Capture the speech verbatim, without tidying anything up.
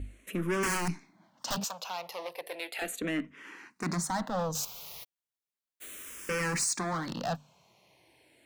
If you really take some time to look at the New Testament, the disciples, their story of